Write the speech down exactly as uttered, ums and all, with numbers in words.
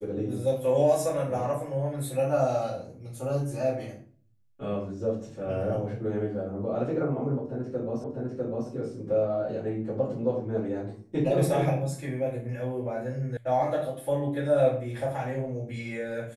فريق. بالظبط، هو اصلا اللي اعرفه ان هو من سلاله من سلاله ذئاب يعني. اه بالظبط، فلا هو شكله جميل فعلا. أنا ب- على فكره انا عمري ما اقتنيت كلب هاسكي، اقتنيت كلب هاسكي، بس انت يعني كبرت الموضوع في دماغي يعني. لا بصراحه الهاسكي بيبقى جميل قوي، وبعدين لو عندك اطفال وكده بيخاف عليهم وبي